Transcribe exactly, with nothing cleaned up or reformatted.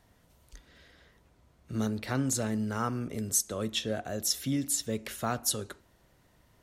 Man kann seinen Namen ins Deutsche als Vielzweck-Fahrzeug